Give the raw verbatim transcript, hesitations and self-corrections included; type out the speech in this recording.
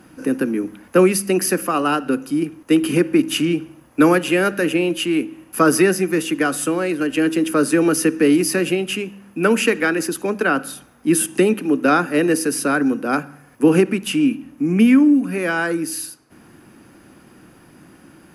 setenta mil. Então isso tem que ser falado aqui, tem que repetir. Não adianta a gente fazer as investigações, não adianta a gente fazer uma C P I se a gente não chegar nesses contratos. Isso tem que mudar, é necessário mudar. Vou repetir, mil reais